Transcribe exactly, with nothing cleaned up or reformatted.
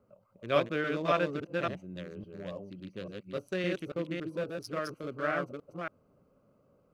You know, there's a lot of difference in there as well, because let's say it's a fifty percent starter for the Browns, but it's not